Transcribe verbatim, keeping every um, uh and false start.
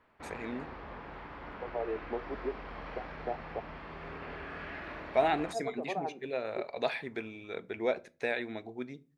فاهمني؟ برافو عليك، مضبوط جدًا، صح، صح، صح. فأنا عن نفسي ما بُص عنديش عبارة عن مشكلة أضحّي بال بالوقت بتاعي ومجهودي